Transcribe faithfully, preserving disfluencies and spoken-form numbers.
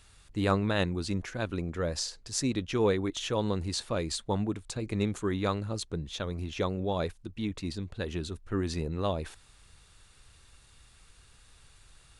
The young man was in travelling dress. To see the joy which shone on his face, one would have taken him for a young husband showing his young wife the beauties and pleasures of Parisian life.